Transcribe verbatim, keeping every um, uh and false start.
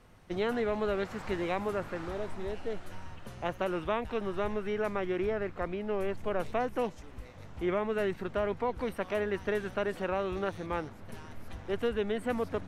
Mañana y vamos a ver si es que llegamos hasta el noroccidente, hasta los bancos. Nos vamos a ir, la mayoría del camino es por asfalto y vamos a disfrutar un poco y sacar el estrés de estar encerrados una semana. Esto es Demencia Moto